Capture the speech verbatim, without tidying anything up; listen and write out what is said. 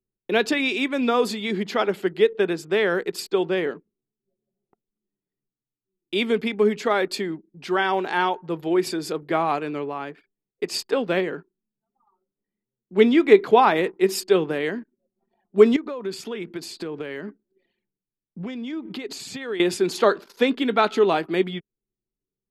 And I tell you, even those of you who try to forget that it's there, it's still there. Even people who try to drown out the voices of God in their life, it's still there. When you get quiet, it's still there. When you go to sleep, it's still there. When you get serious and start thinking about your life, maybe you